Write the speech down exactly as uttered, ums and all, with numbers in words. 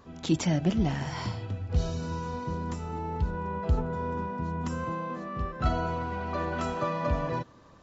كتاب الله.